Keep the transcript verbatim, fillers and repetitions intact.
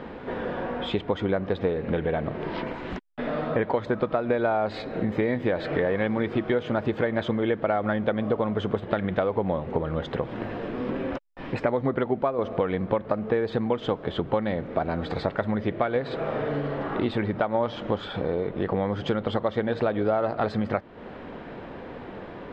si es posible antes de, del verano. El coste total de las incidencias que hay en el municipio es una cifra inasumible para un ayuntamiento con un presupuesto tan limitado como, como el nuestro. Estamos muy preocupados por el importante desembolso que supone para nuestras arcas municipales y solicitamos, pues, eh, y como hemos hecho en otras ocasiones, la ayuda a las administraciones.